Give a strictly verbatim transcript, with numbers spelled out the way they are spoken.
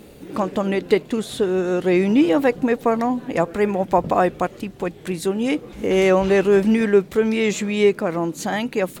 Quand on était tous euh, réunis avec mes parents, et après mon papa est parti pour être prisonnier, et on est revenu le premier juillet quarante-cinq, et